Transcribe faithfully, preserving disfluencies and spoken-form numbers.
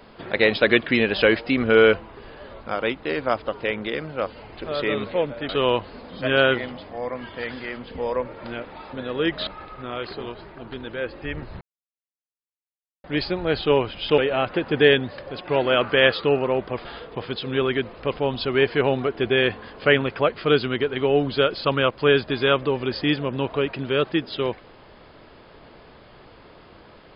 against a good Queen of the South team who, alright Dave, after ten games, or took the uh, same form team. So, six yeah. games for them, ten games for them. Yeah, I mean the leagues, no, so they've been the best team recently, so so right at it today, and it's probably our best overall. Perf- we've had some really good performance away from home, but today finally clicked for us and we get the goals that some of our players deserved over the season. We've not quite converted, so